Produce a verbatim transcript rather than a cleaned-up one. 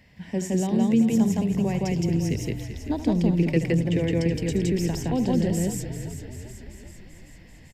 has, has long been, been something quite elusive, not only because the majority of tulips are odorless,